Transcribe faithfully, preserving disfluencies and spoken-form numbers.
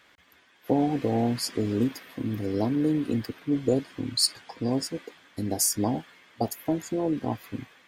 Four doors lead from the landing into two bedrooms, a closet, and a small but functional bathroom.